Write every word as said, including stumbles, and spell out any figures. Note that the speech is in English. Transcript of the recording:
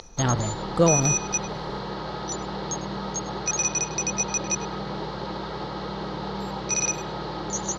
Now then, go on.